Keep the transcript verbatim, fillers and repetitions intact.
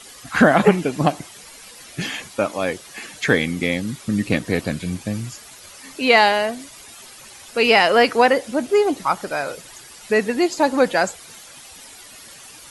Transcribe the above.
ground and like that like train game when you can't pay attention to things. Yeah, but yeah, like what? What did they even talk about? Did they just talk about just?